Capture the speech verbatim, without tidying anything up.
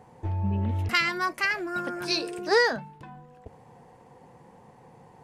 カモカモこっち。うん。